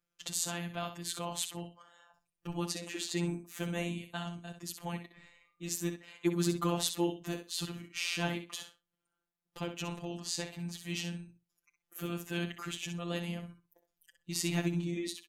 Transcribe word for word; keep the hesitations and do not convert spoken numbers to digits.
to say about this gospel. But what's interesting for me um, at this point is that it was a gospel that sort of shaped Pope John Paul the Second's vision for the third Christian millennium. You see, having used